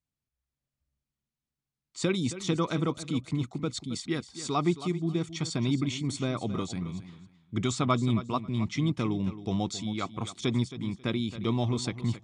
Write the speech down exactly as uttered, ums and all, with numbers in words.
Celý středoevropský knihkupecký svět slaviti bude v čase nejbližším své obrození. K dosavadním platným činitelům, pomocí a prostřednictvím kterých domohl se knihkupectví